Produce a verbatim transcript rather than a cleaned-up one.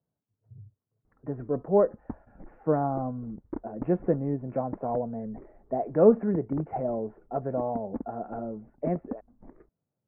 There's a report from uh, Just the News and John Solomon that go through the details of it all, uh, of